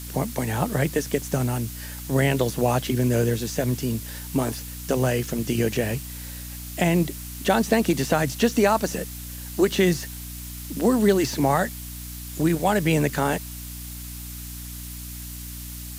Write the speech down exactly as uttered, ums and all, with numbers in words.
point, point out, right? This gets done on Randall's watch, even though there's a seventeen-month delay from D O J. And John Stankey decides just the opposite, which is we're really smart. We want to be in the con-